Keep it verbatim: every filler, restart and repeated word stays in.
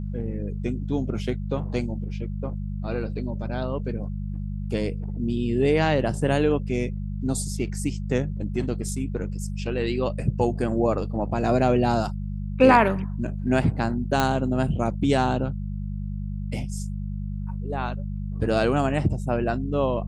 eh, ten, tuve un proyecto, tengo un proyecto, ahora lo tengo parado, pero que mi idea era hacer algo que no sé si existe, entiendo que sí, pero que yo le digo spoken word, como palabra hablada. Claro. No, no es cantar, no es rapear, es hablar, pero de alguna manera estás hablando